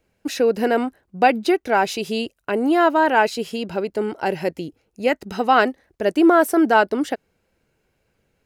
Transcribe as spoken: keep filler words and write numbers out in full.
शोधनं बड्जెట్ राशिः अन्या वा राशिः भवितुम् अर्हति यत् भवान् प्रतिमासं दातुं शक्नोति।